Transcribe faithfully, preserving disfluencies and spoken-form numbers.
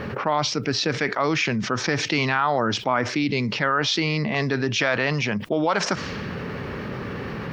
across the Pacific Ocean for fifteen hours by feeding kerosene into the jet engine. Well, what if the